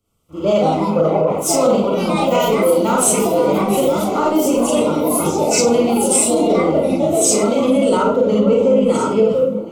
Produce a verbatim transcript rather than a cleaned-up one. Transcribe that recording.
Rileva il numero di operazioni comunicate delle nostre competenze, ad esempio l'applicazione nel studio dell'abitazione e nell'auto del veterinario.